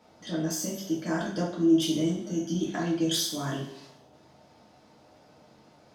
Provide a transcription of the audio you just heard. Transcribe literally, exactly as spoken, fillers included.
Tra la safety car dopo un incidente di Alguersuari.